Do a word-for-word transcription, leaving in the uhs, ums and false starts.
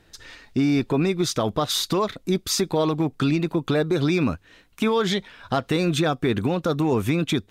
E comigo está o pastor e psicólogo clínico Kleber Lima, que hoje atende à pergunta do ouvinte